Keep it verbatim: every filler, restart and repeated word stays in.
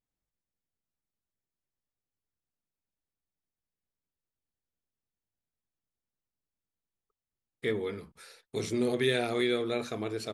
Qué bueno. Pues no había oído hablar jamás de esa